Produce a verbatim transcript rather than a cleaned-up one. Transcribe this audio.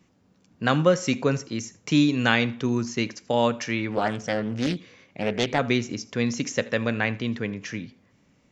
Number sequence is T nine two six four three one seven V and the database is twenty six September nineteen twenty three